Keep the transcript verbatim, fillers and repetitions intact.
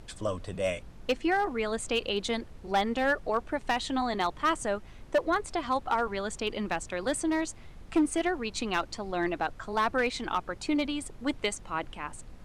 flow today. If you're a real estate agent, lender, or professional in El Paso that wants to help our real estate investor listeners, consider reaching out to learn about collaboration opportunities with this podcast.